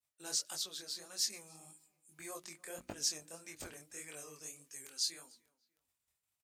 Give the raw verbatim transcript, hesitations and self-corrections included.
Las asociaciones simbióticas presentan diferentes grados de integración.